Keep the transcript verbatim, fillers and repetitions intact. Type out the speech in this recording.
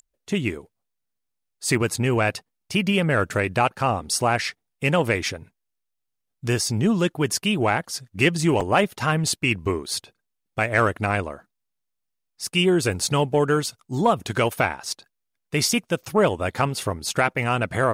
to you. See what's new at tdameritrade.com slash innovation. This new liquid ski wax gives you a lifetime speed boost. By Eric Nyler. Skiers and snowboarders love to go fast. They seek the thrill that comes from strapping on a pair